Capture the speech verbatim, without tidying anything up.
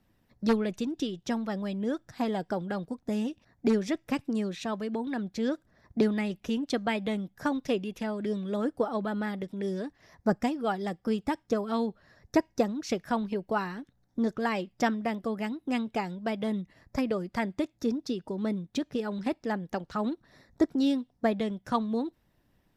Dù là chính trị trong và ngoài nước hay là cộng đồng quốc tế, đều rất khác nhiều so với bốn năm trước. Điều này khiến cho Biden không thể đi theo đường lối của Obama được nữa, và cái gọi là quy tắc châu Âu chắc chắn sẽ không hiệu quả. Ngược lại, Trump đang cố gắng ngăn cản Biden thay đổi thành tích chính trị của mình trước khi ông hết làm tổng thống. Tất nhiên, Biden không muốn